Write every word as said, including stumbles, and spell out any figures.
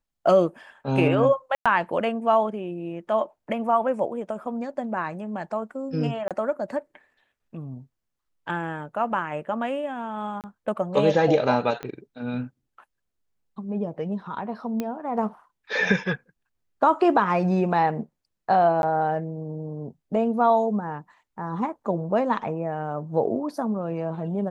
Ừ, kiểu À, mấy bài của Đen Vâu thì tôi Đen Vâu với Vũ thì tôi không nhớ tên bài, nhưng mà tôi cứ ừ. nghe là tôi rất là thích. Ừ. À, có bài có mấy ờ, tôi còn Có cái nghe giai điệu của là bà tự ờ, không, bây giờ tự nhiên hỏi ra không nhớ ra đâu. Có cái bài gì mà ờ, Đen Vâu mà à, hát cùng với lại ờ, Vũ, xong rồi ờ, hình như là